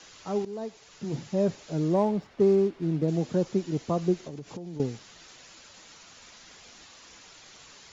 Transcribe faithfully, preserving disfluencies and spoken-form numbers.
I would like to have a long stay in Democratic Republic of the Congo.